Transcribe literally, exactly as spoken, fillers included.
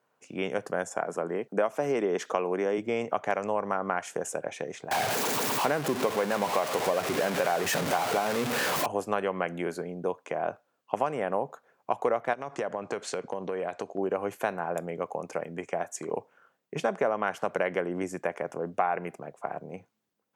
igény ötven százalék, de a fehérje és kalóriaigény akár a normál másfélszerese is lehet. Ha nem tudtok vagy nem akartok valakit enterálisan táplálni, ahhoz nagyon meggyőző indok kell. Ha van ilyen ok, akkor akár napjában többször gondoljátok újra, hogy fennáll-e még a kontraindikáció. És nem kell a másnap reggeli viziteket vagy bármit megvárni.